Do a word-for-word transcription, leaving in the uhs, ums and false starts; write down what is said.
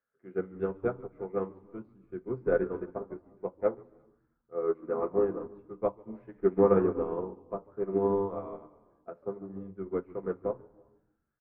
Ce que j'aime bien faire pour changer un petit peu s'il fait beau, c'est aller dans des parcs de street workout. Euh, généralement, il y en a un petit peu partout. Je sais que moi, là, il y en a un pas très loin, à, à cinq minutes de voiture, même pas.